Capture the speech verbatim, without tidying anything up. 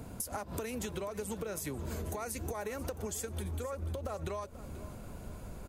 apreende drogas no Brasil. Quase quarenta por cento de toda a droga